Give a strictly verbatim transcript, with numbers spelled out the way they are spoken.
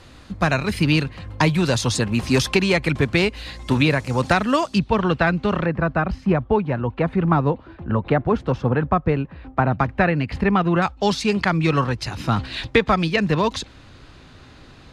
para recibir ayudas o servicios. Quería que el P P tuviera que votarlo y, por lo tanto, retratar si apoya lo que ha firmado, lo que ha puesto sobre el papel para pactar en Extremadura o si, en cambio, lo rechaza. Pepa Millán de Vox